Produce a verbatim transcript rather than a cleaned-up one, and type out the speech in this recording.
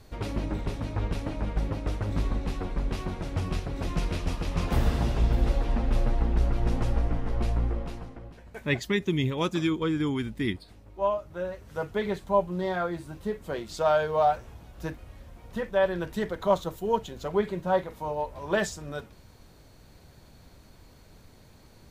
Like, explain to me, what do you what do you do with the tips? Well, the the biggest problem now is the tip fee. So uh, to tip that in the tip, it costs a fortune. So we can take it for less than the